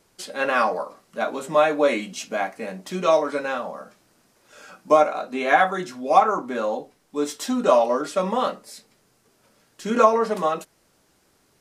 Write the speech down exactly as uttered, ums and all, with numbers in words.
an hour. That was my wage back then, two dollars an hour. But uh, the average water bill was two dollars a month. two dollars a month.